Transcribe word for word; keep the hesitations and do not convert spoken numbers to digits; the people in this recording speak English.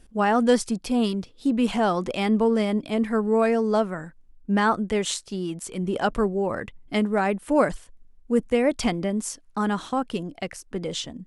While thus detained, he beheld Anne Boleyn and her royal lover mount their steeds in the upper ward and ride forth, with their attendants, on a hawking expedition.